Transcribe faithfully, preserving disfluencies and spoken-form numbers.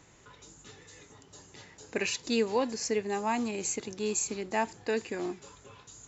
прыжки в воду соревнования сергей середа в токио